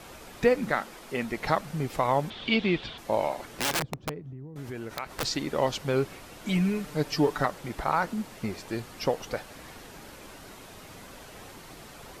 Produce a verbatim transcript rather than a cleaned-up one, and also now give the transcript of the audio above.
Dengang endte kampen i Farum et et, og det resultat lever vi vel ret beset også med inden returkampen i Parken næste torsdag.